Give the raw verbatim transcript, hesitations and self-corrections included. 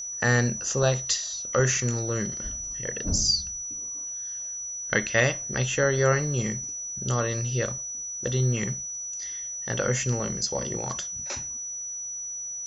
and select Ocean Loom. Here it is. Okay, make sure you're in New, not in here, but in New, and Ocean Loom is what you want.